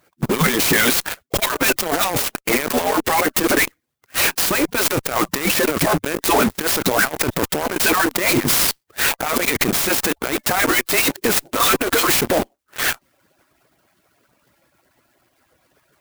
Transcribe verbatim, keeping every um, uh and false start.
mood issues, poor mental health, and lower productivity. Sleep is the foundation of our mental and physical health and performance in our days. Having a consistent nighttime routine is non-negotiable.